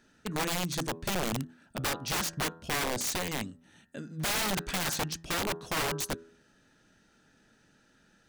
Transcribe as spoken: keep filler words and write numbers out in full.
range of opinion about just what Paul is saying. And there in the passage, Paul records the